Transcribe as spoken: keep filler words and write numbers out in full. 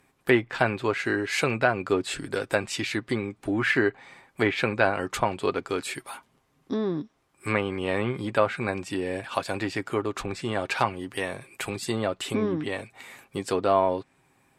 被看作是圣诞歌曲的，但其实并不是为圣诞而创作的歌曲吧。嗯，每年一到圣诞节，好像这些歌都重新要唱一遍，重新要听一遍。嗯，你走到